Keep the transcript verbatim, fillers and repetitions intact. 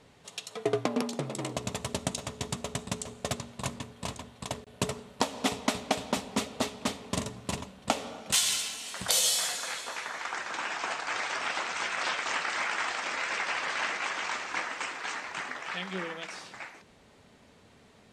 Thank you very much.